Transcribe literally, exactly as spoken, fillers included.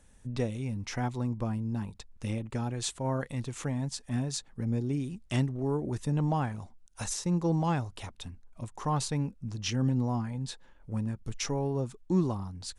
day, and traveling by night, they had got as far into France as Remilly, and were within a mile, a single mile, Captain, of crossing the German lines, when a patrol of Uhlans